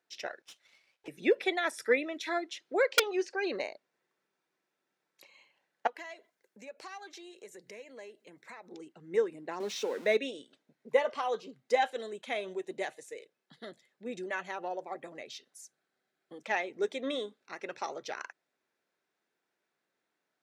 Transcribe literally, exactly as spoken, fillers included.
church. If you cannot scream in church, where can you scream at? Okay, the apology is a day late and probably a million dollars short, baby. That apology definitely came with a deficit. We do not have all of our donations. Okay, look at me. I can apologize.